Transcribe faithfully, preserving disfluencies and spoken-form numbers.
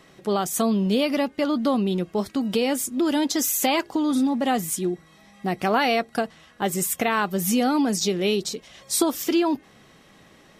População negra pelo domínio português durante séculos no Brasil. Naquela época, as escravas e amas de leite sofriam